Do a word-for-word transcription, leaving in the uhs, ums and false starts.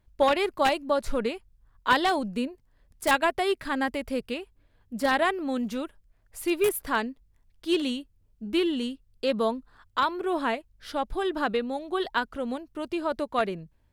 পরের কয়েক বছরে, আলাউদ্দিন চাগাতাই খানাতে থেকে জারান মঞ্জুর, সিভিস্তান, কিলি, দিল্লি এবং আমরোহায় সফলভাবে মঙ্গোল আক্রমণ প্রতিহত করেন।